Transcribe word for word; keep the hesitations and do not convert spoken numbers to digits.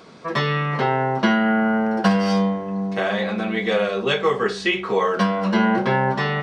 Okay, and then we get a lick over C chord.